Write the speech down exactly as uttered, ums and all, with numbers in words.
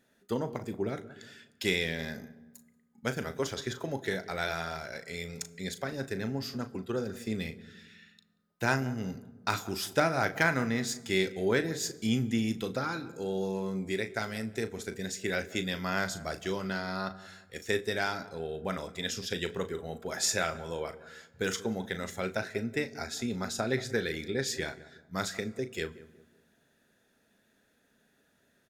Tono particular que voy a decir una cosa, es que es como que a la- en, en España tenemos una cultura del cine tan ajustada a cánones que o eres indie total o directamente pues te tienes que ir al cine más Bayona, etcétera, o bueno, tienes un sello propio como puede ser Almodóvar, pero es como que nos falta gente así, más Alex de la Iglesia, más gente que